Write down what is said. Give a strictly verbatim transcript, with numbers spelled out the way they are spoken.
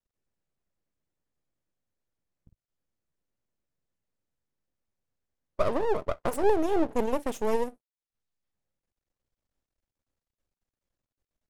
فأظن أظن إن هي مكلفة شوية.